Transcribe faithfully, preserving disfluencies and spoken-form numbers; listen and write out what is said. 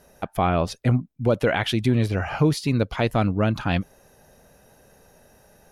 files. And what they're actually doing is they're hosting the Python runtime